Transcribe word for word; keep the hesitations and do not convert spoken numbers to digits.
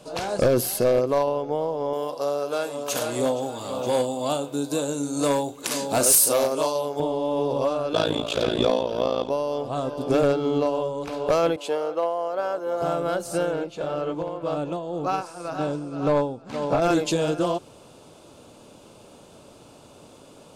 السلام عليك يا أبا عبد الله السلام عليك يا أبا عبد الله هر که دارد هوس کرب و بلا بسم الله هر که دارد